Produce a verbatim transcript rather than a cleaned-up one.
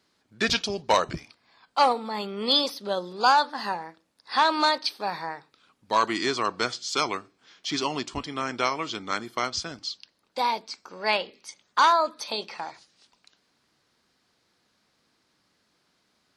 Digital Barbie. Oh, my niece will love her. How much for her? Barbie is our best seller. She's only twenty-nine dollars and ninety-five cents. That's great. I'll take her.